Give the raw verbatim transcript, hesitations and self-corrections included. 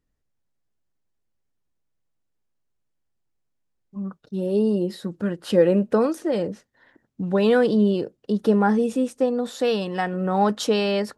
Ok, súper chévere entonces. Bueno, ¿y, y qué más hiciste, no sé, en las noches?